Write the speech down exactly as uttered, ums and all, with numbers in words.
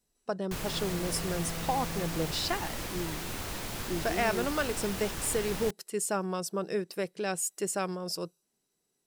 den personen som ens partner blev kär i. Mm. För även om man liksom växer ihop tillsammans, man utvecklas tillsammans och